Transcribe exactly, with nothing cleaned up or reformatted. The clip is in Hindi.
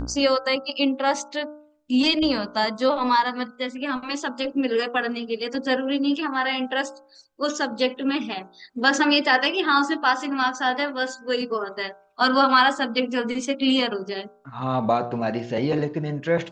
ये होता है कि इंटरेस्ट ये नहीं होता जो हमारा, मतलब जैसे कि हमें सब्जेक्ट मिल गए पढ़ने के लिए तो जरूरी नहीं कि हमारा इंटरेस्ट उस सब्जेक्ट में है। बस हम ये चाहते हैं कि हाँ उसमें पासिंग मार्क्स आ जाए, बस वही बहुत है, और वो हमारा सब्जेक्ट जल्दी से क्लियर हो जाए। हाँ बात तुम्हारी सही है, लेकिन इंटरेस्ट